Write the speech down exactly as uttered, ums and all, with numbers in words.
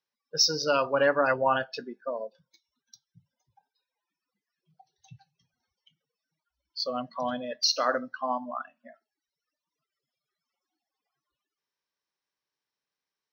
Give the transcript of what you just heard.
This is uh, whatever I want it to be called. So I'm calling it Stardom Comm Line here.